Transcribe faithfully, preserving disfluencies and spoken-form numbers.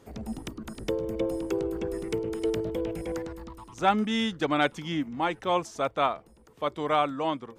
Zambie jamanatigi Michael Sata fatora Londres